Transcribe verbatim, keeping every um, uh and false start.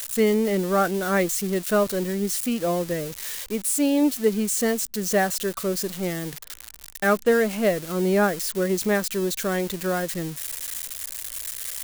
thin and rotten ice he had felt under his feet all day. It seemed that he sensed disaster close at hand, out there ahead on the ice where his master was trying to drive him.